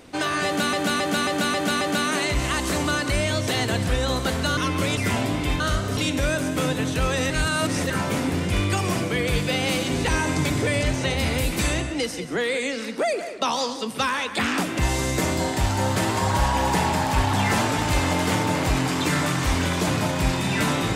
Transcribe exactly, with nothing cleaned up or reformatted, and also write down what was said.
Great, great balls of fire.